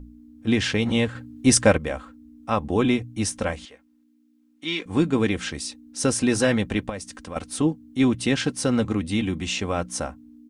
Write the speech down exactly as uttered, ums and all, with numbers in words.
лишениях и скорбях, о боли и страхе. И, выговорившись, со слезами припасть к Творцу и утешиться на груди любящего Отца.